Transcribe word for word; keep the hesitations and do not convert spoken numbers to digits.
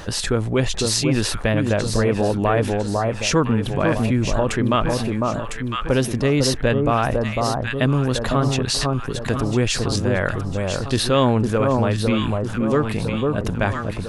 as to have wished to see the span of that brave old life shortened by a few paltry months. But as the days sped by, Emma was conscious that the wish was there, disowned though it might be, lurking at the back